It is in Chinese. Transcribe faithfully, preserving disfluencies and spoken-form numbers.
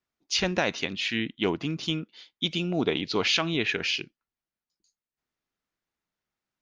千代田区有丁町一丁目的一座商业设施。